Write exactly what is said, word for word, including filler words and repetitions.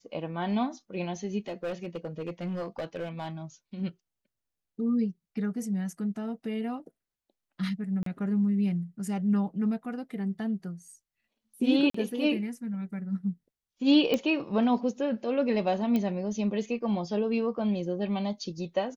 hermanos, porque no sé si te acuerdas que te conté que tengo cuatro hermanos. Uy, creo que sí me has contado, pero, ay, pero no me acuerdo muy bien. O sea, no, no me acuerdo que eran tantos. Sí me Sí, es contaste que que tenías, pero no me acuerdo. Sí, es que, bueno, justo de todo lo que le pasa a mis amigos siempre es que como solo vivo con mis dos hermanas chiquitas,